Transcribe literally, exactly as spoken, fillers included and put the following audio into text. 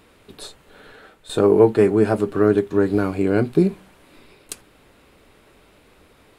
So okay, we have a project right now here empty.